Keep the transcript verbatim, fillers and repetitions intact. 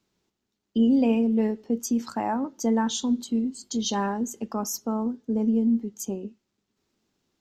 Il est le petit frère de la chanteuse de jazz et gospel Lillian Boutte.